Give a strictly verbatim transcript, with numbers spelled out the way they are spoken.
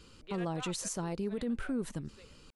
A larger society would improve them.